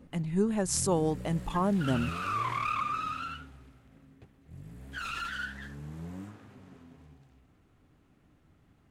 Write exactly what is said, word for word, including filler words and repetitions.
And who has sold and pawned them?